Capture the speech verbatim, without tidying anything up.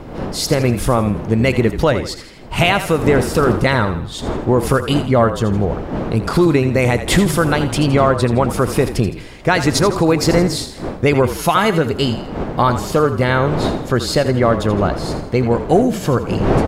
stemming from the negative plays. Half of their third downs were for eight yards or more, including they had two for nineteen yards and one for fifteen. Guys, it's no coincidence. They were five of eight on third downs for seven yards or less. They were zero for eight